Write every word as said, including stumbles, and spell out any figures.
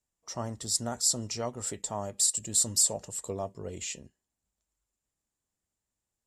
trying to snag some geography types to do some sort of collaboration.